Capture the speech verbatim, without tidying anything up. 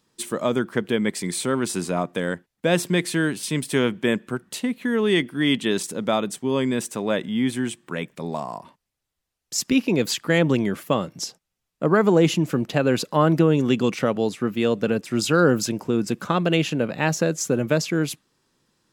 for other crypto mixing services out there, BestMixer seems to have been particularly egregious about its willingness to let users break the law. Speaking of scrambling your funds, a revelation from Tether's ongoing legal troubles revealed that its reserves includes a combination of assets that investors